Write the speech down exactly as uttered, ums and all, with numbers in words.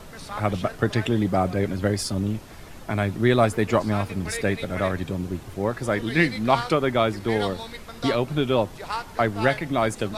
had a particularly bad day and it was very sunny. And I realized they dropped me off in the state that I'd already done the week before, because I literally knocked on the guy's door. He opened it up. I recognized him